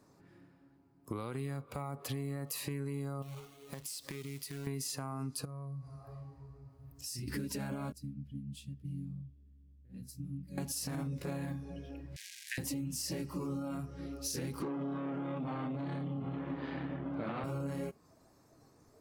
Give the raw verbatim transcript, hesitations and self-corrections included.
Gloria Patri et Filio et Spiritui Sancto, sicut erat in principio, et nunc et semper, et in saecula saeculorum. Amen. Alleluia.